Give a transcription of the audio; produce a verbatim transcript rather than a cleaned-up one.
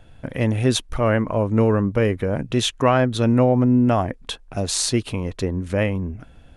in his poem of Norumbega, describes a Norman knight as seeking it in vain.